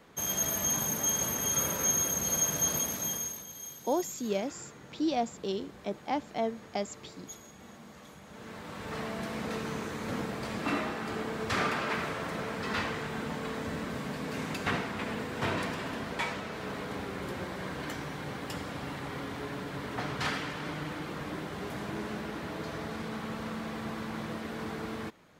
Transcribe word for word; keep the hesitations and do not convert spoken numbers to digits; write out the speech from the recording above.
O C S, P S A, and F M S P.